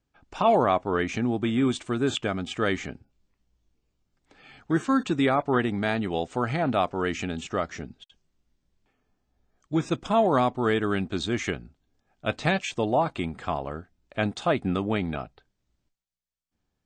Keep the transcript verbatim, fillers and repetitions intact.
Power operation will be used for this demonstration. Refer to the operating manual for hand operation instructions. With the power operator in position, attach the locking collar and tighten the wing nut.